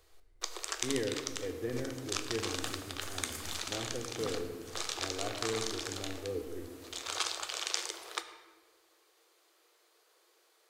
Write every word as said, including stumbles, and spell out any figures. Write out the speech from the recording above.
Here, a dinner was given to his honor. Martha served, while Lazarus was among those